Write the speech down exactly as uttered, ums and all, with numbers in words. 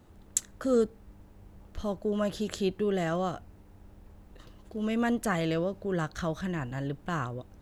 คือพอกูมาคิดๆดูแล้วอ่ะกูไม่มั่นใจเลยว่ากูรักเขาขนาดนั้นหรือเปล่าอ่ะ